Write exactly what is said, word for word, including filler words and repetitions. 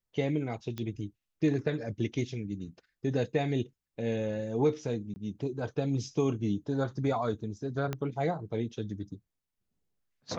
كامل على تشات جي بي تي. تقدر تعمل ابلكيشن جديد، تقدر تعمل آه ويب سايت جديد، تقدر تعمل ستور جديد، تقدر تبيع ايتمز، تقدر تعمل كل حاجه عن طريق تشات جي بي تي. صح.